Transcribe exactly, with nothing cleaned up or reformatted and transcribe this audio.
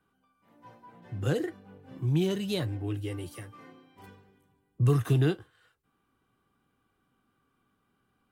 bir mergan bo'lgan ekan. Bir kuni